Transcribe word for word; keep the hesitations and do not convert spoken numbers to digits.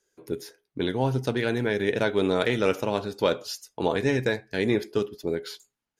mille kohaselt saab iga nimekiri erakonna eelarvest rahalisest toetust oma ideede ja inimeste tutvustamiseks.